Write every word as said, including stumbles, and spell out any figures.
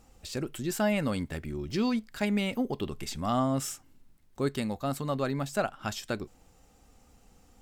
いらっしゃる辻さんへのインタビューじゅういっかいめをお届けします。ご意見ご感想などありましたらハッシュタグ